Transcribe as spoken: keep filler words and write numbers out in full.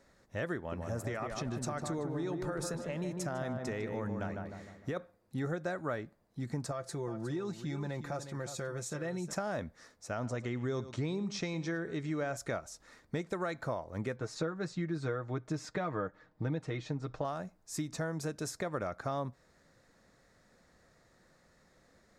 Everyone has the option to talk to a real person anytime, day or night. Yep, you heard that right. You can talk to a real human in customer service at any time. Sounds like a real game changer if you ask us. Make the right call and get the service you deserve with Discover. Limitations apply. See terms at discover dot com.